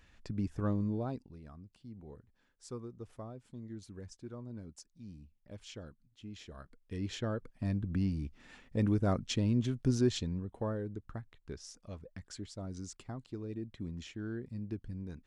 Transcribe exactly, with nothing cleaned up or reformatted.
to be thrown lightly on the keyboard so that the five fingers rested on the notes E, F sharp, G sharp, A sharp, and B, and without change of position required the practice of exercises calculated to ensure independence.